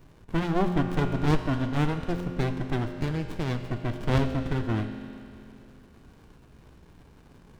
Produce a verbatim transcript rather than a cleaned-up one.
Free Wilson said the doctor did not anticipate that there was any chance of his child's recovery.